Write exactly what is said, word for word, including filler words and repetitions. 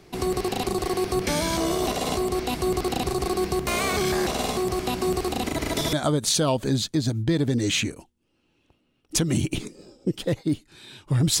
Of itself is is a bit of an issue to me. Okay, or I'm